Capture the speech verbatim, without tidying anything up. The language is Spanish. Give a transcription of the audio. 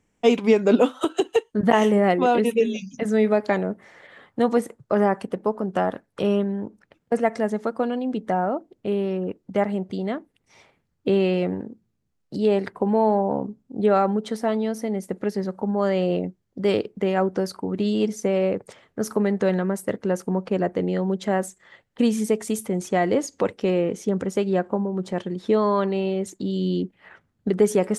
a ir viéndolo. Dale, Voy dale, a abrir es, el link. es muy bacano. No, pues, o sea, ¿qué te puedo contar? Em, pues la clase fue con un invitado eh, de Argentina. em, y él como llevaba muchos años en este proceso como de, de, de autodescubrirse, nos comentó en la masterclass como que él ha tenido muchas crisis existenciales porque siempre seguía como muchas religiones y decía que